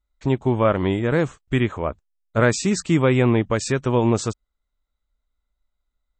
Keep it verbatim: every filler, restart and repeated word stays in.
Нику в армии РФ, перехват. Российский военный посетовал на состояние